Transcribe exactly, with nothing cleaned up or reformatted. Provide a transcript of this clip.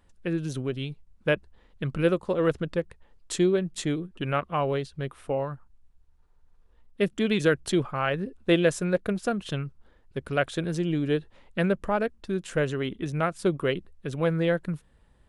as it is witty, that in political arithmetic, two and two do not always make four. If duties are too high, they lessen the consumption, the collection is eluded, and the product to the treasury is not so great as when they are confined.